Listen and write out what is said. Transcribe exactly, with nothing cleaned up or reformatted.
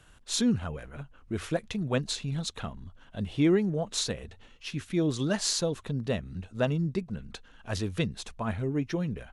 Soon, however, reflecting whence he has come, and hearing what's said, she feels less self-condemned than indignant, as evinced by her rejoinder.